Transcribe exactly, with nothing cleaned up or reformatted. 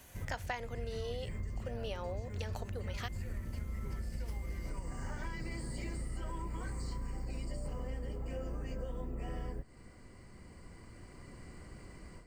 กับแฟนคนนี้คุณเหมียวยังคบอยู่ไหมคะ